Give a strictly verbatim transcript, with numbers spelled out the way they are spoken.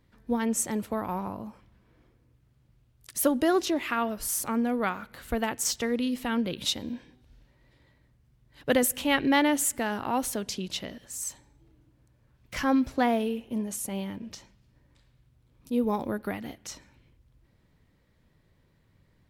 once and for all. So build your house on the rock for that sturdy foundation. But as Camp Menasca also teaches, come play in the sand. You won't regret it.